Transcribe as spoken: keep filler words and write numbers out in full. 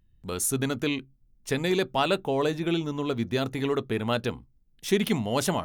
Bus ദിനത്തിൽ ചെന്നൈയിലെ പല കോളേജുകളിൽ നിന്നുള്ള വിദ്യാർത്ഥികളുടെ പെരുമാറ്റം ശരിക്കും മോശമാണ്.